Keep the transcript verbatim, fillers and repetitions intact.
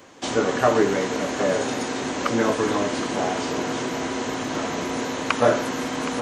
the recovery rate of their male fertility class. Um, but